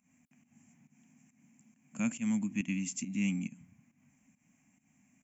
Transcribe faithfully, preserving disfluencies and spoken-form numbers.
как я могу перевести деньги